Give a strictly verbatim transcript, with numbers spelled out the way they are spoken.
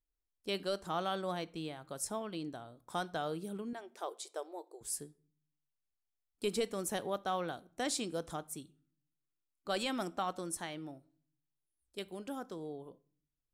Chỉ có thọ lo luôn hay tiệt có sau linh đó con tàu giờ lúc năng thầu chỉ tàu mua cổ sư chỉ chơi tuần sai ô tàu là tất nhiên có thọ gì có những mảng to tuần sai mù chỉ cũng cho tụ